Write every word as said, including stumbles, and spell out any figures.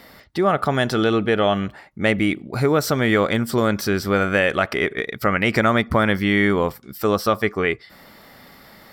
Do you want to comment a little bit on maybe who are some of your influences, whether they're like from an economic point of view or philosophically?